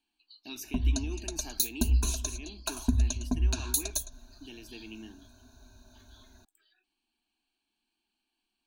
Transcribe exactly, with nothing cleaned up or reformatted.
Els que tingueu pensat venir, us preguem que us registreu al web de l'esdeveniment.